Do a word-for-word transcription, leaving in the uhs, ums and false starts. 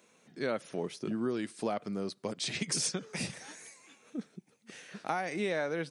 Yeah, I forced it. You're really flapping those butt cheeks. I yeah, there's